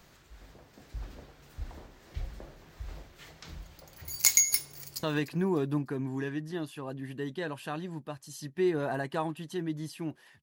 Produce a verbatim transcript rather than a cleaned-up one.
Avec nous, euh, donc comme vous l'avez dit, hein, sur Radio Judaïka. Alors Charlie, vous participez euh, à la quarante-huitième édition